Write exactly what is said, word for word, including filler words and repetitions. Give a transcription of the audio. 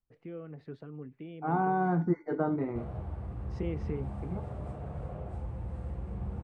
cuestiones, se usa el multímetro. Ah, sí, yo también. Sí, sí.